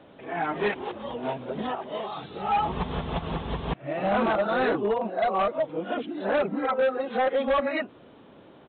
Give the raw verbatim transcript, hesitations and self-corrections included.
À, biết. Em mà đây luôn, em ở có phụ em, em lên xe đi qua bên.